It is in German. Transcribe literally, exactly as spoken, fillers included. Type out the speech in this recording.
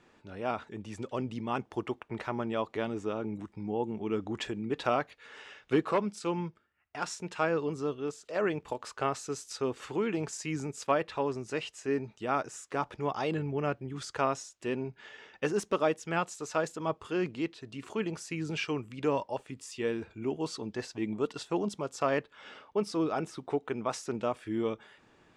Naja, in diesen On-Demand-Produkten kann man ja auch gerne sagen, guten Morgen oder guten Mittag. Willkommen zum ersten Teil unseres Airing-Proxcastes zur Frühlingsseason zwanzig sechzehn. Ja, es gab nur einen Monat Newscast, denn es ist bereits März. Das heißt, im April geht die Frühlingsseason schon wieder offiziell los. Und deswegen wird es für uns mal Zeit, uns so anzugucken, was denn da für